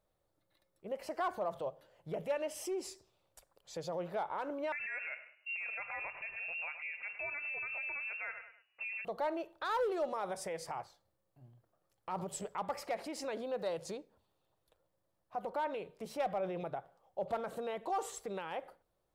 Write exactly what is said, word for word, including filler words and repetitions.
Είναι ξεκάθαρο αυτό. Γιατί αν εσείς, σε εισαγωγικά, αν μια το κάνει άλλη ομάδα σε εσάς, mm. από τους, άπαξ και αρχίσει να γίνεται έτσι, θα το κάνει τυχαία παραδείγματα ο Παναθηναϊκός στην ΑΕΚ